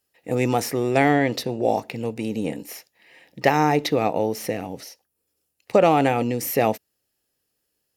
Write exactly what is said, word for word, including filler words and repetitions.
And we must learn to walk in obedience, die to our old selves, put on our new self